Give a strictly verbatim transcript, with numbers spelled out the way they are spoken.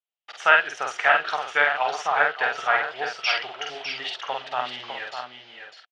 Derzeit ist das Kernkraftwerk außerhalb der drei Großstrukturen nicht kontaminiert.